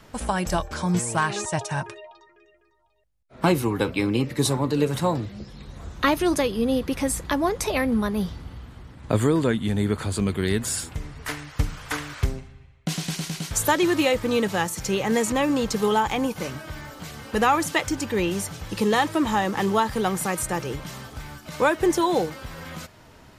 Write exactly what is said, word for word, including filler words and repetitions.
Shopify dot com slash setup. I've ruled out uni because I want to live at home. I've ruled out uni because I want to earn money. I've ruled out uni because of my grades. Study with the Open University and there's no need to rule out anything. With our respected degrees, you can learn from home and work alongside study. We're open to all.